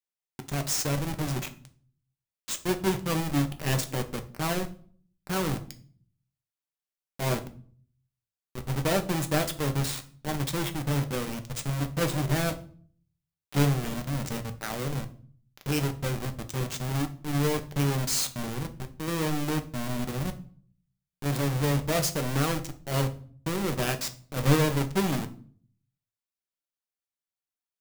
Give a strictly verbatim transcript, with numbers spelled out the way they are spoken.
the top seven positions, strictly from the aspect of power, talent, quality. But for the Dolphins, that's where this conversation comes very interesting, because we have Jim Mandy and David Bauer and Peter Berger potentially, European Smith, Nick Needham. There's a robust amount of quarterbacks available to you.